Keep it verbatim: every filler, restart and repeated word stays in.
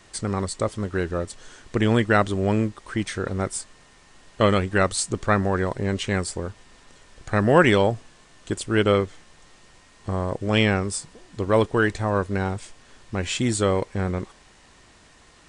decent amount of stuff in the graveyards, but he only grabs one creature, and that's... Oh no, he grabs the Primordial and Chancellor. The Primordial gets rid of uh, lands, the Reliquary Tower of Nath, my Shizo, and an